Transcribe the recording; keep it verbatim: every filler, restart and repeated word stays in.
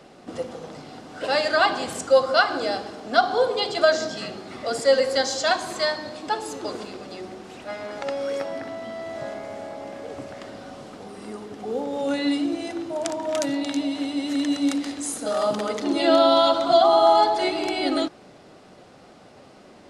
Хай радість, кохання наповнять ваш дім, оселиться щастя та спокій у нім. Ой, у полі, полі, самотня хатина.